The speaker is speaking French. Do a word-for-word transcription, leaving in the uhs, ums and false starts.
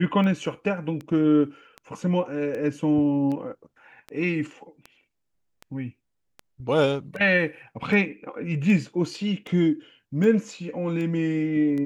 vu qu'on est sur Terre, donc euh, forcément, elles, elles sont. euh, Et il faut- oui. Ouais, bah, Après, après, ils disent aussi que même si on les met